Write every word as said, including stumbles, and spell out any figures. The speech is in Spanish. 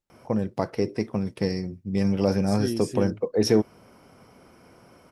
con el paquete con el que vienen relacionados Sí, esto, por sí. ejemplo, ese